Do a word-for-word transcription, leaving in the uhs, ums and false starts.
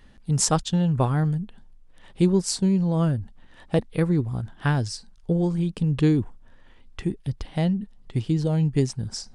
In such an environment, he will soon learn that everyone has all he can do to attend to his own business.